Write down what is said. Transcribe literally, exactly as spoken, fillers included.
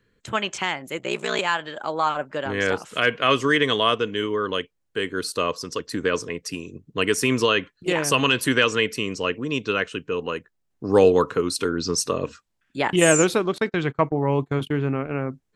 twenty tens. They, they really added a lot of good um, yeah, stuff. I, I was reading a lot of the newer, like, bigger stuff since, like, two thousand eighteen. Like, it seems like yeah. someone in two thousand eighteen is like, we need to actually build, like, roller coasters and stuff. Yes. Yeah, there's a, looks like there's a couple roller coasters and a, and a